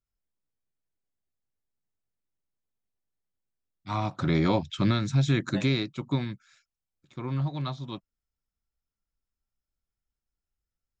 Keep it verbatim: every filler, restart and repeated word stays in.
아, 그래요? 저는 사실 네. 그게 조금 결혼을 하고 나서도